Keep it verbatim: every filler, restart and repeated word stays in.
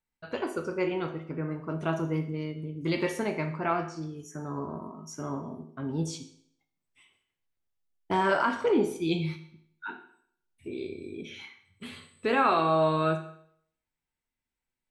Però è stato carino perché abbiamo incontrato delle, de- delle persone che ancora oggi sono, sono amici. Eh, alcuni sì, sì. Però